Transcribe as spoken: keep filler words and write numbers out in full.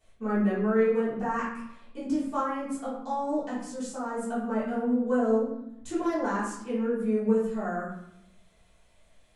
My memory went back, in defiance of all exercise of my own will, to my last interview with her.